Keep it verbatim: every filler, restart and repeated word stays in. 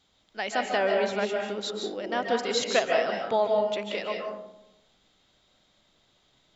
Like some terrorists rush into the school, and afterwards they strap like a bomb jacket on.